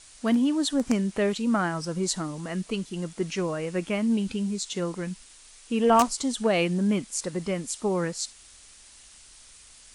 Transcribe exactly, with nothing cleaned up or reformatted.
When he was within thirty miles of his home, and thinking of the joy of again meeting his children, he lost his way in the midst of a dense forest.